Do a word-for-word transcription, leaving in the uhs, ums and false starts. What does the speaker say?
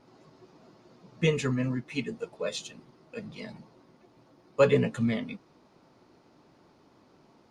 Benjamin repeated the question again, but in a commanding.